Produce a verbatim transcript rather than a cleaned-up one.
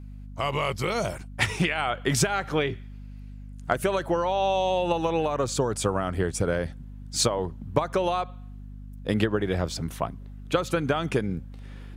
How about that? Yeah, exactly. I feel like we're all a little out of sorts around here today. So buckle up and get ready to have some fun. Justin Duncan